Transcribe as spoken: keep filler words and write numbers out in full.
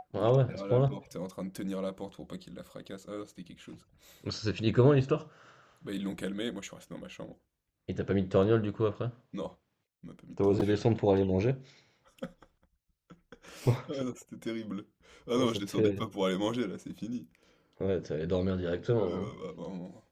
Ah ouais, à ce Derrière la point-là. porte, en train de tenir la porte pour pas qu'il la fracasse. Ah, c'était quelque chose. Ça s'est fini comment l'histoire? Bah, ils l'ont calmé, moi je suis resté dans ma chambre. Il t'a pas mis de torgnole du coup après? Non, on m'a pas mis de T'as osé torgnole. descendre pour aller manger? Ah non, c'était terrible. Ah Ouais, non, je ça te descendais fait. pas pour aller manger, là, c'est fini. Ouais, t'allais dormir Ouais, directement, ouais, hein. ouais, vraiment.